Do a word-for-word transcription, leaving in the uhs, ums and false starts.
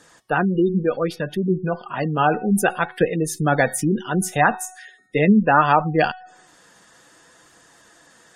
dann legen wir euch natürlich noch einmal unser aktuelles Magazin ans Herz, denn da haben wir